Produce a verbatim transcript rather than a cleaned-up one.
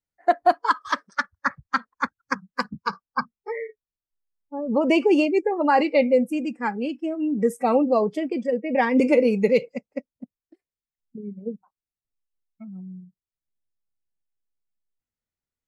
वो देखो ये भी तो हमारी टेंडेंसी दिखा रही है कि हम डिस्काउंट वाउचर के चलते ब्रांड खरीद रहे हैं। नहीं, नहीं। हाँ।